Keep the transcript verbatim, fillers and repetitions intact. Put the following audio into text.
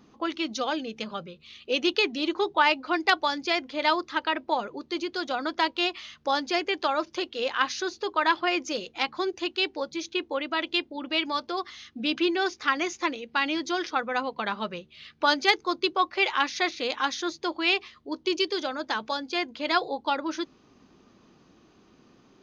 সকলকে জল নিতে হবে। এদিকে দীর্ঘ কয়েক ঘন্টা পঞ্চায়েত ঘেরাও থাকার পর উত্তেজিত জনতাকে পঞ্চায়েতের তরফ থেকে আশ্বস্ত করা হয় যে এখন থেকে পঁচিশটি পরিবারকে পূর্বের মতো বিভিন্ন স্থানে স্থানে পানীয় জল সরবরাহ করা হবে। পঞ্চায়েত কর্তৃপক্ষের আশ্বাসে আশ্বস্ত হয়ে উত্তেজিত জনতা পঞ্চায়েত ঘেরাও ও কর্মসূচি